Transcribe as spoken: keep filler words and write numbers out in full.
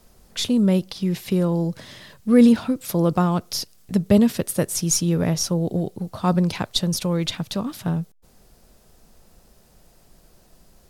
actually make you feel really hopeful about the benefits that C C U S or, or, or carbon capture and storage have to offer.